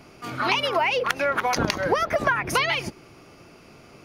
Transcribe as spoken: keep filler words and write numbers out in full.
Anyway, welcome back. Wait, wait.